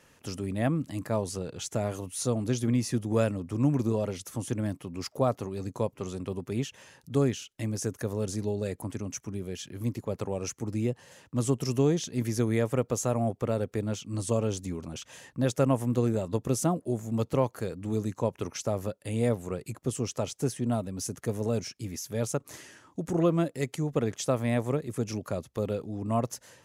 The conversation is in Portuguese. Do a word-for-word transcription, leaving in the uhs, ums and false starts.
Do I N E M, em causa está a redução desde o início do ano do número de horas de funcionamento dos quatro helicópteros em todo o país. Dois em Macedo de Cavaleiros e Loulé continuam disponíveis vinte e quatro horas por dia, mas outros dois, em Viseu e Évora, passaram a operar apenas nas horas diurnas. Nesta nova modalidade de operação, houve uma troca do helicóptero que estava em Évora e que passou a estar estacionado em Macedo de Cavaleiros e vice-versa. O problema é que o aparelho que estava em Évora e foi deslocado para o norte